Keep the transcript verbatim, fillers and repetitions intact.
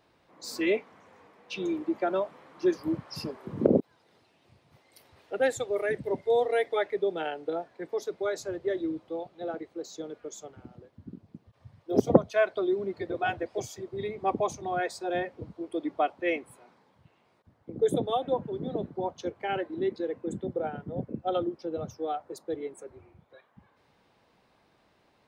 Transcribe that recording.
se ci indicano Gesù subito. Adesso vorrei proporre qualche domanda che forse può essere di aiuto nella riflessione personale. Non sono certo le uniche domande possibili, ma possono essere un punto di partenza. In questo modo ognuno può cercare di leggere questo brano alla luce della sua esperienza di vita.